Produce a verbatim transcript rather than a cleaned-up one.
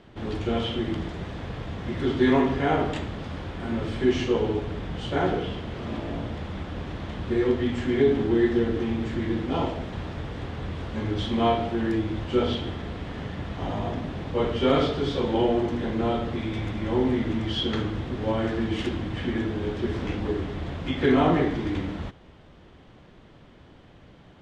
Justly, because they don't have an official status. Uh, they'll be treated the way they're being treated now. And it's not very just. Um, but justice alone cannot be the only reason why they should be treated in a different way. Economically,